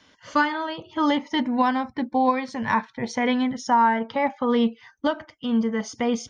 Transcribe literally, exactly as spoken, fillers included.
Finally, he lifted one of the boards and after setting it aside carefully, looked into the space